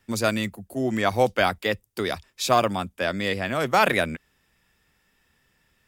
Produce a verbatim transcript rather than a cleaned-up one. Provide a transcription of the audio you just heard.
semmoisia niin kuin kuumia hopeakettuja, charmantteja miehiä. Ne oli värjännyt.